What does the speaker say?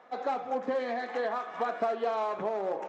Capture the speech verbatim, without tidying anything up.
Cup उठे हैं कि हक बतयाब हो।